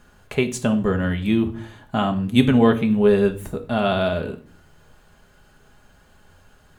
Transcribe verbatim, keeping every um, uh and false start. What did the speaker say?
Kate Stoneburner, you um, you've been working with uh,